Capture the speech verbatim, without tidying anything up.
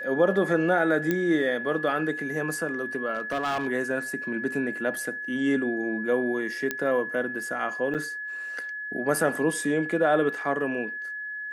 وبرضه في النقلة دي برضه عندك اللي هي مثلا لو تبقى طالعة مجهزة نفسك من البيت انك لابسة تقيل وجو شتا وبرد ساقعة خالص، ومثلا في نص يوم كده قلبت حر موت.